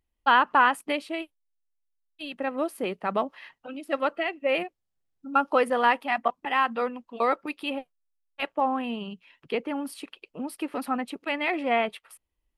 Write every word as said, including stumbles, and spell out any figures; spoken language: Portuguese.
Lá, passa e deixa aí pra você, tá bom? Então, nisso eu vou até ver uma coisa lá que é bom para dor no corpo e que repõe. Porque tem uns, tique- uns que funcionam tipo energéticos.